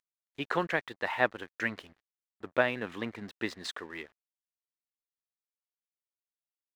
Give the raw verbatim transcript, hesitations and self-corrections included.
He contracted the habit of drinking, the bane of Lincoln's business career.